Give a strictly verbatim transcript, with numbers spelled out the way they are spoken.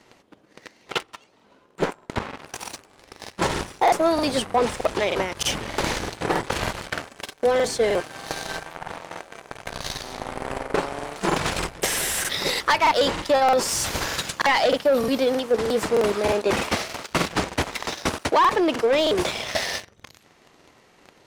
That's literally just one Fortnite match. One or two. I got eight kills. I got eight kills. We didn't even leave when we landed. What happened to green?